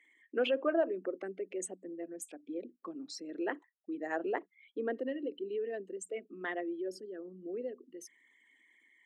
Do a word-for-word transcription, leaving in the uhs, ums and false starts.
Nos recuerda lo importante que es atender nuestra piel, conocerla, cuidarla y mantener el equilibrio entre este maravilloso y aún muy de, de